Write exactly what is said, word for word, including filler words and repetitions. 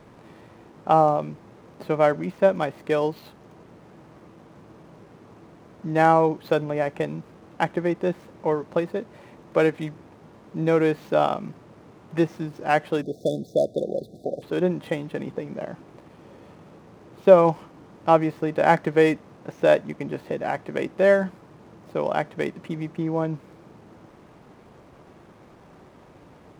Um, so if I reset my skills, now suddenly I can activate this or replace it. But if you notice, um, this is actually the same set that it was before, so it didn't change anything there. So obviously to activate a set, you can just hit activate there. So we'll activate the PvP one.